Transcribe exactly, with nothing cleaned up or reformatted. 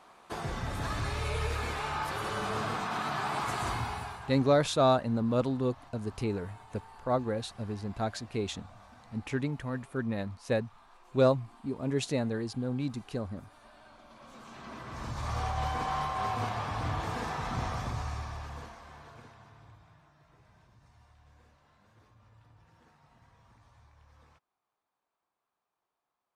Danglars saw in the muddled look of the tailor the progress of his intoxication, and turning toward Ferdinand, said, "Well, you understand there is no need to kill him."